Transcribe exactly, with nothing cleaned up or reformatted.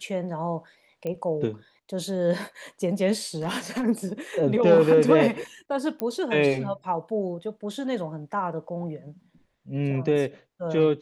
圈，然后给狗就是捡捡屎啊这样子遛、呃、对, 对, 对, 对，但是不是很适合跑步，就不是那种很大的公园。嗯，对，就